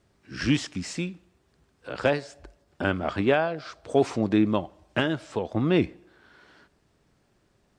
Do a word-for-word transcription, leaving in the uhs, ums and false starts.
jusqu'ici, reste un mariage profondément informé